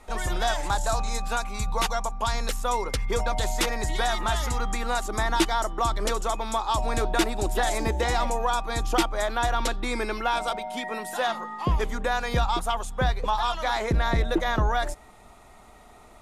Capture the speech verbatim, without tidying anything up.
Some left. My doggy a junkie, he go grab a pint of soda. He'll dump that shit in his bath. My shooter be lunching, man, I gotta block him. He'll drop him my op when he'll done, he gon' jack. In the day, I'm a rapper and trapper. At night, I'm a demon. Them lives, I be keeping them separate. If you down in your ops, I respect it. My op guy hit now, he look anorexic.